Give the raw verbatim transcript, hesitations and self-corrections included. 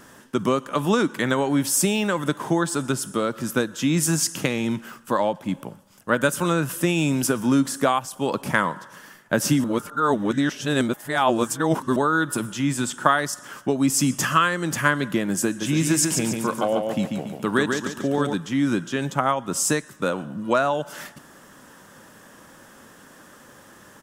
the book of Luke. And what we've seen over the course of this book is that Jesus came for all people, right? That's one of the themes of Luke's gospel account. As he with her, with your sin and with the words of Jesus Christ, what we see time and time again is that Jesus, Jesus came, came for, for all people. people. The rich, the, rich, the poor, the Jew, the Gentile, the sick, the well.